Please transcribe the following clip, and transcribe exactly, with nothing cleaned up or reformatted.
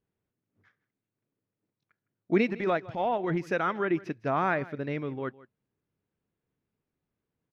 We need to be like Paul, where he said, I'm ready to die for the name of the Lord.